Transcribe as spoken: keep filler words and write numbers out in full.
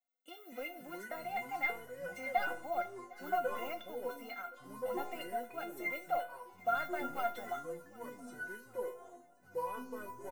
ᱤᱧ ᱵᱟᱹᱧ ᱵᱩᱡᱽ ᱫᱟᱲᱮᱭᱟᱜ ᱠᱟᱱᱟ ᱪᱮᱫᱟᱜ ᱦᱚᱲ ᱚᱱᱟ ᱵᱮᱱᱰ ᱠᱚ ᱠᱩᱥᱤᱭᱟᱜᱼᱟ, ᱚᱱᱟᱛᱮ ᱩᱱᱠᱩᱣᱟᱜ ᱥᱮᱨᱮᱧ ᱫᱚ ᱵᱟᱨ ᱵᱟᱨ ᱠᱚ ᱟᱸᱡᱚᱢᱟ।